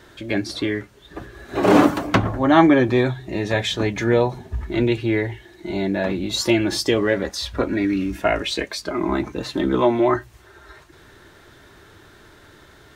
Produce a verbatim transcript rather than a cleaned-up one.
against here. What I'm going to do is actually drill into here and uh, use stainless steel rivets. Put maybe five or six down like this, maybe a little more.